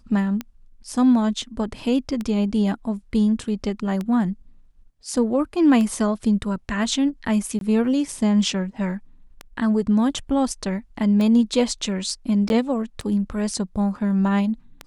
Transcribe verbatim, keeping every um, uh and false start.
man so much but hated the idea of being treated like one. So working myself into a passion, I severely censured her, and with much bluster and many gestures endeavored to impress upon her mind